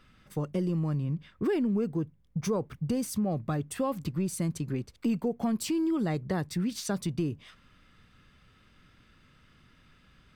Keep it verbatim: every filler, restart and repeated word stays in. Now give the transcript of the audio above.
For early morning, rain wey go drop dey small by twelve degrees centigrade. E go continue like that to reach Saturday.